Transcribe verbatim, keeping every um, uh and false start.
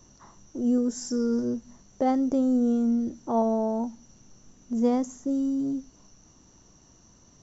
use painting or Jesse